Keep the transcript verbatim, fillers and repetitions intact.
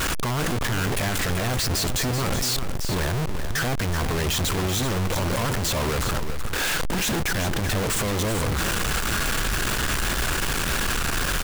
God returned after an absence of two months, when trapping operations were resumed on the Arkansas River, which they trapped until it froze over.